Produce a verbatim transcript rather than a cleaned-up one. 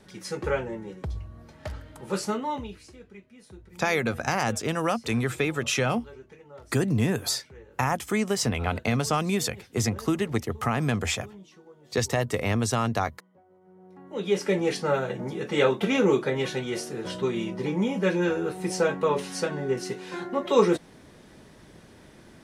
Tired of ads interrupting your favorite show? Good news. Ad-free listening on Amazon Music is included with your Prime membership. Just head to amazon dot com. Ну, есть, конечно, это я утрирую, конечно, есть, что и древнее, даже официально, по официальной версии, но тоже